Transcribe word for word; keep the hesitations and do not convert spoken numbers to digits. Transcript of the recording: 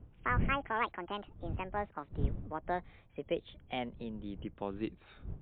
Found high chloride content in samples of the water seepage and in the deposits.